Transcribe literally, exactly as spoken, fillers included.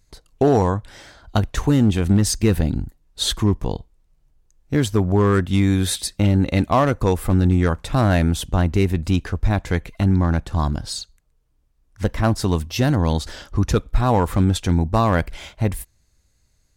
or a twinge of misgiving, scruple. Here's the word used in an article from the New York Times by David D. Kirkpatrick and Myrna Thomas. The Council of Generals, who took power from Mister Mubarak, had